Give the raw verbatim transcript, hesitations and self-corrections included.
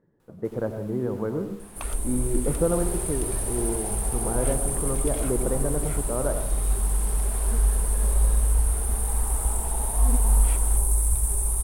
de creación de videojuegos. Y es solamente que eh, su madre aquí en Colombia le prenda la computadora.